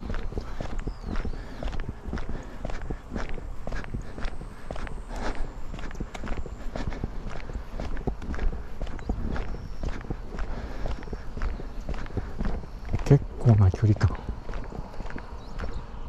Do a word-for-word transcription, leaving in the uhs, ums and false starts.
結構な距離感。